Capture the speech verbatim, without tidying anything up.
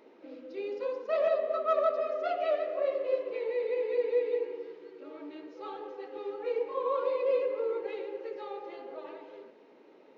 Jesus said, "Come out to sing Him when He came. Join in songs that glorify Him who reigns exalted bright."